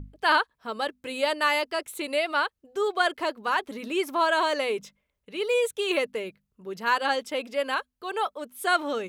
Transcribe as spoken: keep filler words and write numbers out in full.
तऽ हमर प्रिय नायकक सिनेमा दू बरखक बाद रिलीज भऽ रहल अछि। रिलीज की हेतैक, बुझा रहल छैक जेना कोनो उत्सव होय।